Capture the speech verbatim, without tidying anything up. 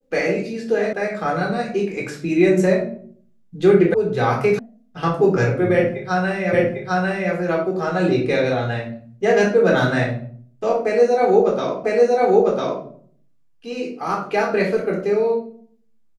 पहली चीज तो है खाना ना एक एक्सपीरियंस है जो डिपेंड जाके आपको घर पे बैठ के खाना है या बैठ के खाना है या फिर आपको खाना लेके अगर आना है या घर पे बनाना है। तो आप पहले जरा वो बताओ पहले जरा वो बताओ कि आप क्या प्रेफर करते हो